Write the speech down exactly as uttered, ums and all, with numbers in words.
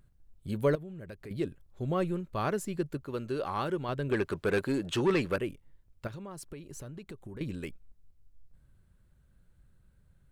இவ்வளவும் நடக்கையில், ஹுமாயூன் பாரசீகத்துக்கு வந்து ஆறு மாதங்களுக்குப் பிறகு ஜூலை வரை தஹமாஸ்பை சந்திக்கக்கூட இல்லை.